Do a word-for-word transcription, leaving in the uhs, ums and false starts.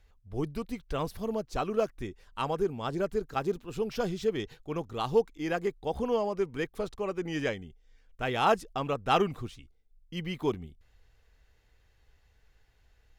বৈদ্যুতিক ট্রান্সফর্মার চালু রাখতে আমাদের মাঝরাতের কাজের প্রশংসা হিসেবে কোনও গ্রাহক এর আগে কখনও আমাদের ব্রেকফাস্ট করাতে নিয়ে যায়নি, তাই আজ আমরা দারুণ খুশি। ইবি কর্মী